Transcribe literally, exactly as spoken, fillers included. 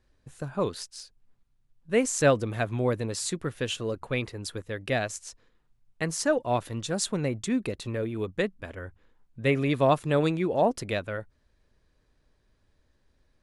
the hosts. They seldom have more than a superficial acquaintance with their guests, and so often just when they do get to know you a bit better, they leave off knowing you altogether.